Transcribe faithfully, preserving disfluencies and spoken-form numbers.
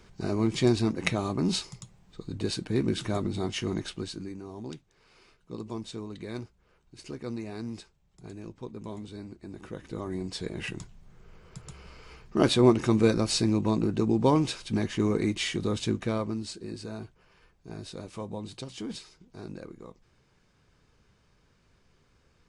Uh, we've changed them to carbons, so they dissipate because carbons aren't shown explicitly normally. Got the bond tool again. Let's click on the end and it'll put the bonds in in the correct orientation. Right, so I want to convert that single bond to a double bond to make sure each of those two carbons is uh, uh, so I have four bonds attached to it, and there we go.